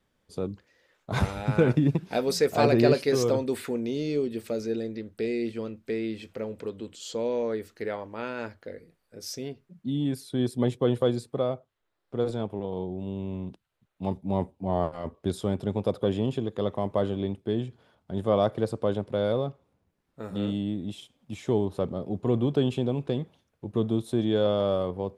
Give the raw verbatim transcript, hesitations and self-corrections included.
sabe? Ah, Aí, aí você aí fala daí aquela questão estoura. do funil, de fazer landing page, one page para um produto só e criar uma marca, assim? Isso, isso. Mas tipo, a gente faz isso para, por exemplo, um, uma, uma, uma pessoa entra em contato com a gente, ela ela quer uma página de landing page, a gente vai lá, cria essa página para ela Aham. e, e sh- e show, sabe? O produto a gente ainda não tem. O produto seria